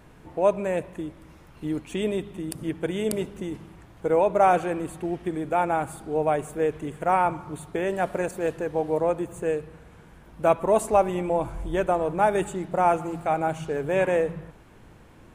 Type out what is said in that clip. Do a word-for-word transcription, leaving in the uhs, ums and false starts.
podneti i učiniti i primiti, preobraženi stupili danas u ovaj sveti hram Uspenja Presvete Bogorodice, da proslavimo jedan od najvećih praznika naše vere,